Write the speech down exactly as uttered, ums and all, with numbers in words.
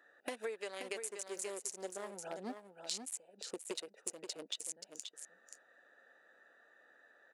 Every villain gets his results in the long run, she said, with bitter intentions.